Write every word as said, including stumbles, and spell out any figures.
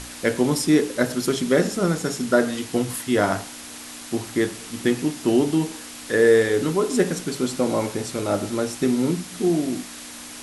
É como se as pessoas tivessem essa necessidade de confiar, porque o tempo todo, é, não vou dizer que as pessoas estão mal intencionadas, mas tem muito.